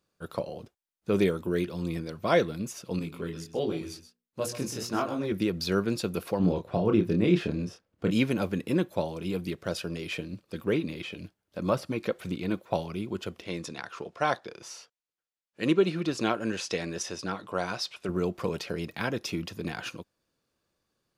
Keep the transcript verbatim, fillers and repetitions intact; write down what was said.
are called, though they are great only in their violence, only great as bullies, must consist not only of the observance of the formal equality of the nations, but even of an inequality of the oppressor nation, the great nation, that must make up for the inequality which obtains in actual practice. Anybody who does not understand this has not grasped the real proletarian attitude to the national